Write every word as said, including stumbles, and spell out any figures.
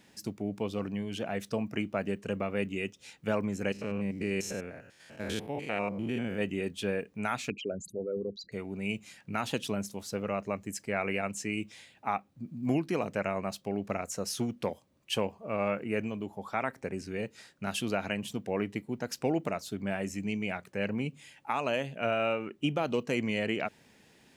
vstupu upozorňujú, že aj v tom prípade treba vedieť veľmi zreteľne, kde je sever. Takže pokiaľ budeme vedieť, že naše členstvo v Európskej únii, naše členstvo v Severoatlantickej aliancii a multilaterálna spolupráca sú to, čo jednoducho charakterizuje našu zahraničnú politiku, tak spolupracujme aj s inými aktérmi, ale iba do tej miery,